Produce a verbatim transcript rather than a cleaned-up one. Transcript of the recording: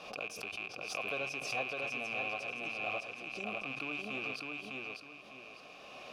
als durch Jesus. Als ob wir das jetzt kennen oder was weiß ich, aber in und durch Jesus.